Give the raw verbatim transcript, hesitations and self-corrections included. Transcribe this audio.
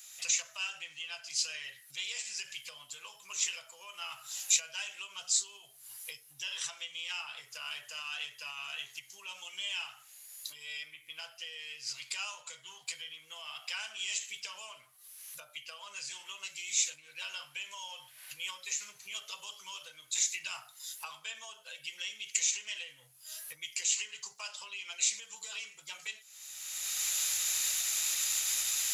את השפעת במדינת ישראל, ויש לזה פתרון. זה לא כמו של הקורונה, שעדיין לא מצאו את דרך המניעה, את, ה, את, ה, את הטיפול המונע מפינת זריקה או כדור כדי למנוע. כאן יש פתרון, והפתרון הזה הוא לא נגיש. אני יודע על הרבה מאוד פניות, יש לנו פניות רבות מאוד, אני רוצה שתדע. הרבה מאוד גמלאים מתקשרים אלינו, הם מתקשרים לקופת חולים, אנשים מבוגרים, גם בין...